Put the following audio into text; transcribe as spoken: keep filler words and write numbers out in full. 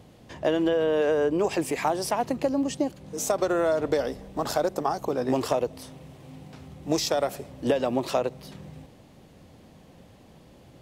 نوحل في حاجه ساعات نكلم بوشناق. صابر رباعي منخرط معك ولا لا؟ منخرط. مش شرفي؟ لا لا منخرط.